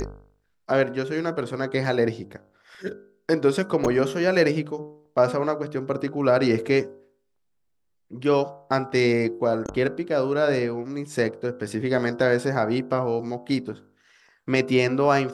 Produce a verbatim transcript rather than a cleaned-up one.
A ver, yo soy una persona que es alérgica. Entonces, como yo soy alérgico, pasa una cuestión particular y es que yo, ante cualquier picadura de un insecto, específicamente a veces avispas o mosquitos, me tiendo a